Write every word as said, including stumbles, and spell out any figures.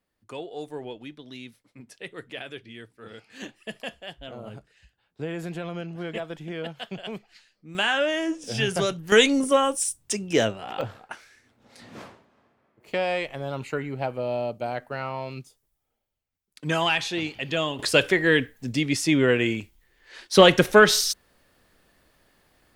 go over what we believe. Today we're gathered here for... I don't uh, know. Ladies and gentlemen, we are gathered here. Marriage is what brings us together. Okay, and then I'm sure you have a background. No, actually, I don't, because I figured the D V C we already... So, like, the first